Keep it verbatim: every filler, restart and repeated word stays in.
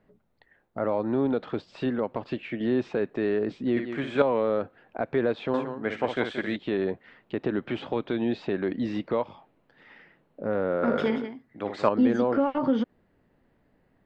Alors nous, notre style en particulier, ça a été, il y a eu plusieurs euh, appellations, mais je pense que celui qui est, qui a été le plus retenu, c'est le easycore. Ok. Euh, donc c'est un mélange. Easycore,